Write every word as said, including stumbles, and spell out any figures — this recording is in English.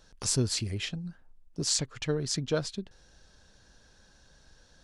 association, the secretary suggested.